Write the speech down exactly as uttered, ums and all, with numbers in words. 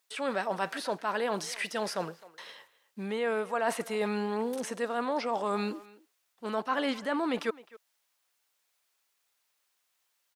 on va, on va plus en parler, en discuter ensemble. Mais euh, voilà, c'était, c'était vraiment genre... Euh, on en parlait évidemment, mais que...